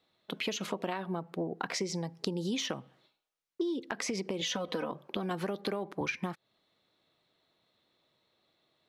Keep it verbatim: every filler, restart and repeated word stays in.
το πιο σοφό πράγμα που αξίζει να κυνηγήσω, ή αξίζει περισσότερο το να βρω τρόπους να